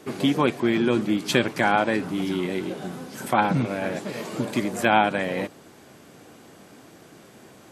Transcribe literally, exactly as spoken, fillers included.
L'obiettivo è quello di cercare di far utilizzare